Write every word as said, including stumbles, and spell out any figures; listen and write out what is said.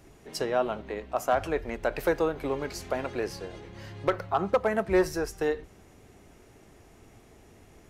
చేయాలంటే ఆ శాటిలైట్ని thirty five thousand kilometres పైన ప్లేస్ చేయాలి. బట్ అంత పైన ప్లేస్ చేస్తే